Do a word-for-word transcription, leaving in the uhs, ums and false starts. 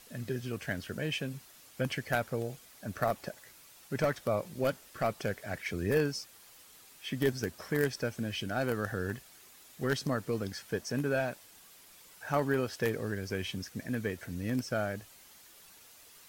and digital transformation, venture capital, and prop tech. We talked about what prop tech actually is. She gives the clearest definition I've ever heard, where smart buildings fits into that, how real estate organizations can innovate from the inside,